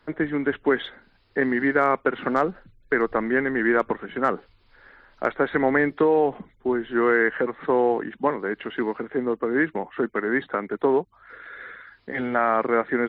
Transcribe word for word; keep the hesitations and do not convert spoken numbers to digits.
antes y un después en mi vida personal, pero también en mi vida profesional. Hasta ese momento, pues yo ejerzo, y bueno, de hecho sigo ejerciendo el periodismo, soy periodista ante todo, en las redacciones